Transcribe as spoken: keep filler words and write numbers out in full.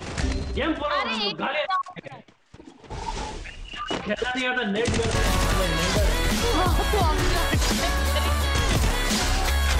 game पर गाली खेलना नहीं आता नेट